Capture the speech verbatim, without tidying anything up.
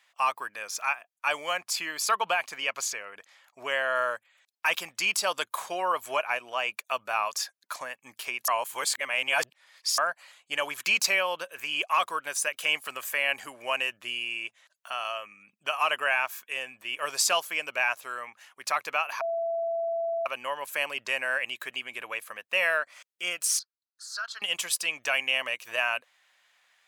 awkwardness, I, I want to circle back to the episode where I can detail the core of what I like about Clint and Kate's You know, we've detailed the awkwardness that came from the fan who wanted the um, the autograph in the, or the selfie in the bathroom. We talked about how have a normal family dinner and he couldn't even get away from it there. It's such an interesting dynamic that